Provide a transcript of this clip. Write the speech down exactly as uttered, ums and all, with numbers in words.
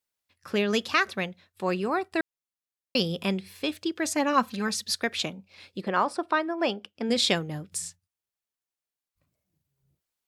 Clearly Catherine for your thirty and fifty percent off your subscription. You can also find the link in the show notes.